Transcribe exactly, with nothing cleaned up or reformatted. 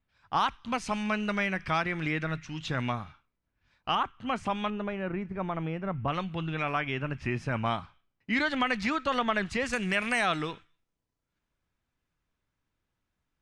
ఆత్మ సంబంధమైన కార్యములు ఏదైనా చూచామా? ఆత్మ సంబంధమైన రీతిగా మనం ఏదైనా బలం పొందుకునేలాగా ఏదైనా చేసామా? ఈరోజు మన జీవితంలో మనం చేసే నిర్ణయాలు